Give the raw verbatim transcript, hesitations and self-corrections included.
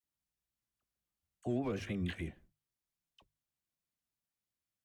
Oberschenkel.